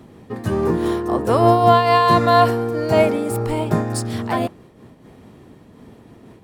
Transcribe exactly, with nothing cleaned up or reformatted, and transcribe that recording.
Although I am a lady's page, I